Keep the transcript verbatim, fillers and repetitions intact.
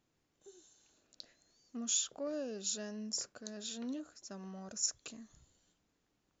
мужское и женское жених заморский